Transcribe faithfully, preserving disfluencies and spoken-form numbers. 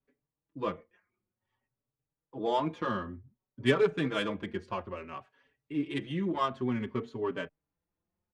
look, long term, the other thing that I don't think gets talked about enough, if you want to win an Eclipse Award that